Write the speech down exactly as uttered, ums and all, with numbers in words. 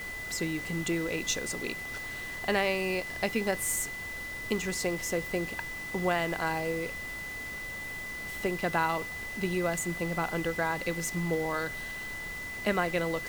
so you can do eight shows a week. And I, I think that's interesting because I think when I think about the U S and think about undergrad, it was more, am I going to look